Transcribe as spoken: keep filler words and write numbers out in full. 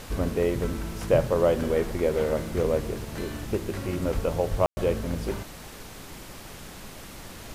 When Dave and Steph are riding the wave together, I feel like it, it fit the theme of the whole project, and it's a